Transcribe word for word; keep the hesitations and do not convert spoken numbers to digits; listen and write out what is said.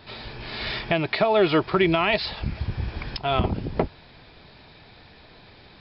And the colors are pretty nice. Um,